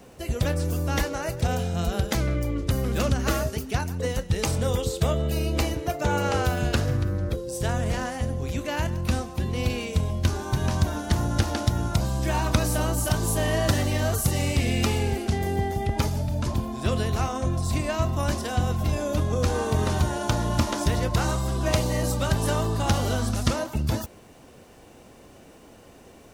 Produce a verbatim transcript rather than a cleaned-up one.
Cigarettes were by my car. Don't know how they got there. There's no smoking in the bar. Starry-eyed, well, you got company. Drive us on Sunset and you'll see. Don't take long to see your point of view. Said you're bound for greatness, but don't call us my brother.